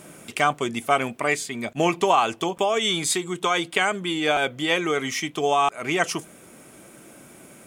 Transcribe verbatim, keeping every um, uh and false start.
il campo e di fare un pressing molto alto. Poi in seguito ai cambi eh, Biello è riuscito a riacciuffare